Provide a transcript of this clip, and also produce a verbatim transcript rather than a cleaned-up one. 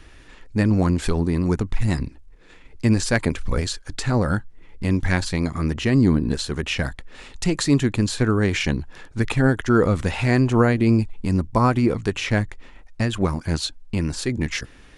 then one filled in with a pen. In the second place, a teller, in passing on the genuineness of a check, takes into consideration the character of the handwriting in the body of the check as well as in the signature.